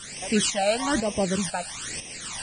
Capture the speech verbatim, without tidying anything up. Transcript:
Ti scelgo dopo aver sbagliato.